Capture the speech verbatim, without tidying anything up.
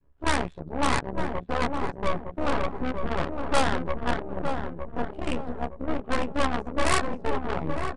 Flash of lightning and the darkness and the floor of people stand behind them. The king of three great doors of every